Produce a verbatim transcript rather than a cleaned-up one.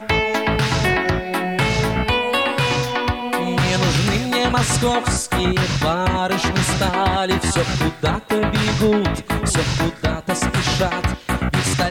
Не нужны мне московские барышни стали, все куда-то бегут, все куда-то спешат.